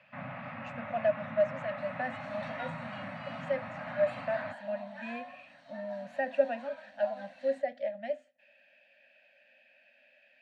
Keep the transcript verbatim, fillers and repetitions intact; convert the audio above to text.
Je peux prendre l'approximation, ça me gêne pas. Ce qui m'intéresse, c'est le concept. Tu vois, c'est pas forcément l'idée. Ou ça, tu vois, par exemple, avoir un faux sac Hermès.